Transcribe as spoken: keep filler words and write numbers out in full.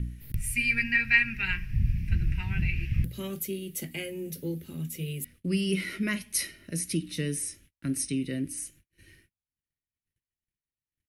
See you in November for the party. Party to end all parties. We met as teachers and students